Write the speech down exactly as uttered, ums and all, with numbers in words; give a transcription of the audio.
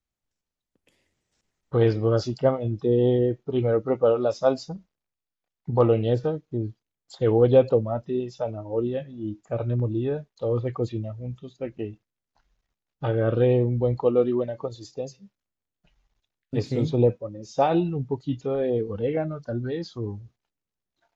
Pues básicamente primero preparo la salsa boloñesa, que es cebolla, tomate, zanahoria y carne molida. Todo se cocina junto hasta que agarre un buen color y buena consistencia. Esto Ok. se le pone sal, un poquito de orégano tal vez, o